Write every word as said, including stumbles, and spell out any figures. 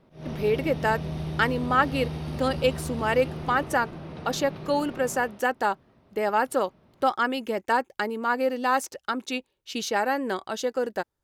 भेट घेतात आनी मागीर थंय एक सुमारेक पांचांक अशें कौल प्रसाद जाता देवाचो तो आमी घेतात आनी मागीर लास्ट आमची शिशारान्न अशें करता